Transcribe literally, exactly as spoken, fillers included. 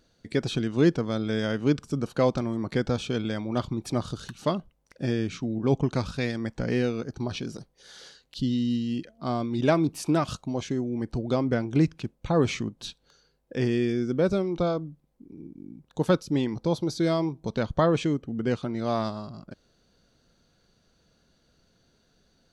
קטע של עברית, אבל העברית קצת דפקה אותנו עם הקטע של המונח מצנח אכיפה, שהוא לא כל כך מתאר את מה שזה. כי המילה מצנח, כמו שהוא מתורגם באנגלית כפרשוט, זה בעצם אתה קופץ ממטוס מסוים, פותח פרשוט, הוא בדרך כלל נראה